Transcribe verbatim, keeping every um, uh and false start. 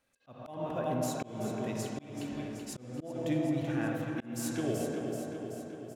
A bumper instalment this week. So what do we have in store?